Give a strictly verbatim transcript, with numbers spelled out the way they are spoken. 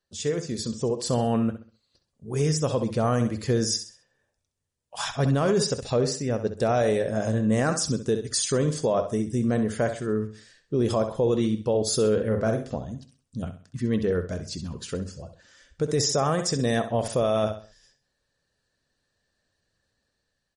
share with you some thoughts on where's the hobby going, because I noticed a post the other day, an announcement that Extreme Flight, the, the manufacturer of really high quality balsa aerobatic planes, you know, if you're into aerobatics, you know Extreme Flight, but they're starting to now offer